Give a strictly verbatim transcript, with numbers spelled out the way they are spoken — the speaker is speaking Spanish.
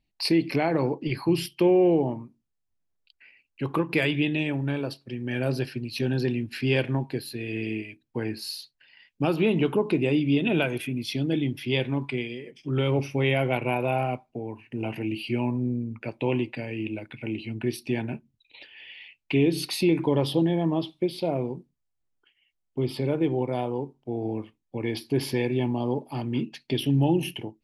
Sí, claro, y justo yo creo que ahí viene una de las primeras definiciones del infierno que se, pues, más bien, yo creo que de ahí viene la definición del infierno que luego fue agarrada por la religión católica y la religión cristiana, que es si el corazón era más pesado, pues era devorado por, por este ser llamado Amit, que es un monstruo.